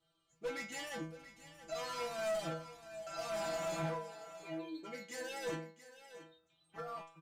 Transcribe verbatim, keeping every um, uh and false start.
Let me get it. Uh, uh, let me get it. Bro.